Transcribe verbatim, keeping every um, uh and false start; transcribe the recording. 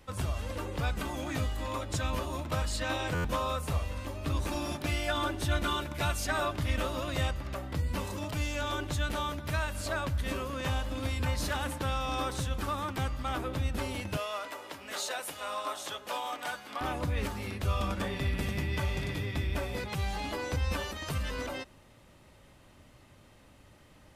و کوی و کوچه و بر شهر بازار تو خوبی آنچنان کس شوقی رویت تو خوبی آنچنان کس شوقی رویت وی نشست عاشقانت محوی دیدار نشست عاشقانت محوی دیداره